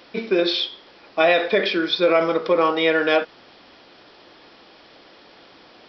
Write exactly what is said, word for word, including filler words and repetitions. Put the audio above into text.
This, I have pictures that I'm going to put on the internet.